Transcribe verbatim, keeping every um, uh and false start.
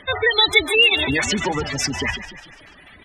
Simplement te dire. Merci pour votre assistance.